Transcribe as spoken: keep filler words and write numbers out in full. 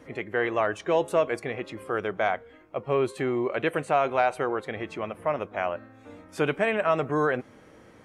You can take very large gulps of, it's going to hit you further back, opposed to a different style of glassware where it's going to hit you on the front of the palate. So depending on the brewer and